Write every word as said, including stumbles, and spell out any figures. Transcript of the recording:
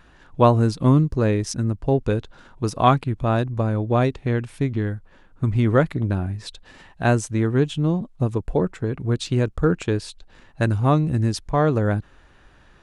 while his own place in the pulpit was occupied by a white-haired figure whom he recognized as the original of a portrait which he had purchased and hung in his parlor.